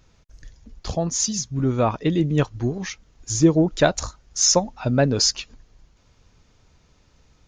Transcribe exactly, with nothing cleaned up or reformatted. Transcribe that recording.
trente-six boulevard Elémir Bourges, zéro quatre, cent à Manosque